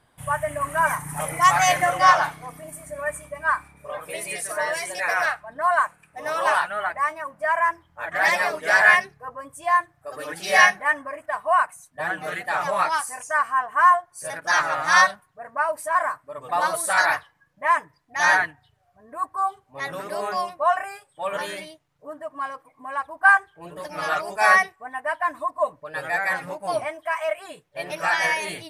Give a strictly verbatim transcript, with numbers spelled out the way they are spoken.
Kabupaten Donggala, Kabupaten Donggala, Provinsi Sulawesi Tengah, Provinsi Sulawesi Tengah, menolak, menolak, menolak adanya ujaran, adanya ujaran, kebencian, kebencian, dan berita hoaks, dan berita hoaks, serta hal-hal, serta hal-hal berbau sara, berbau sara, dan dan mendukung, mendukung Polri, Polri untuk melakukan, untuk melakukan penegakan hukum, penegakan hukum N K R I, N K R I